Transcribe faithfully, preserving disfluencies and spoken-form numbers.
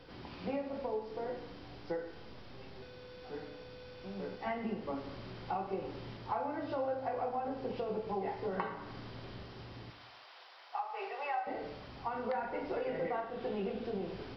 Do you have the poster? Sir. Sir. Mm. Andy. Okay. I want to show it. I, I want us to show the poster. Yeah. Okay, do we have it? On graphics or you have to pass it to me? Give it to me.